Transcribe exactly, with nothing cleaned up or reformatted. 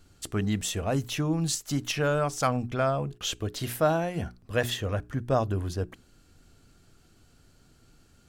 Disponible sur iTunes, Stitcher, SoundCloud, Spotify, bref sur la plupart de vos applications.